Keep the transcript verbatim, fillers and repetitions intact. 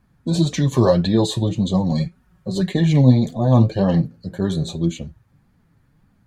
This is true for ideal solutions only, as occasionally ion pairing occurs in solution.